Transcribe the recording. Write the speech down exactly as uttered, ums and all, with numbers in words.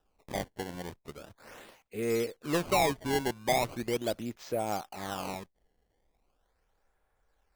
mettere nell'ospedale. E lo sai che le basi della pizza a